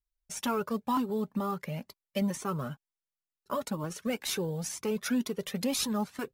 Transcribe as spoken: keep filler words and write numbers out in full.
Historical Byward Market, in the summer. Ottawa's rickshaws stay true to the traditional foot